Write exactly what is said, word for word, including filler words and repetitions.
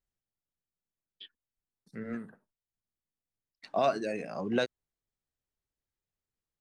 مم. اه، يعني اقول لك.